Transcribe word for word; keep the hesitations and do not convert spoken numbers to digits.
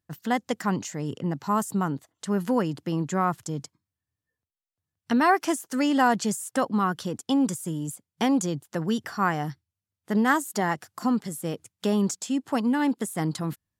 have fled the country in the past month to avoid being drafted. America's three largest stock market indices ended the week higher. The Nasdaq Composite gained two point nine percent on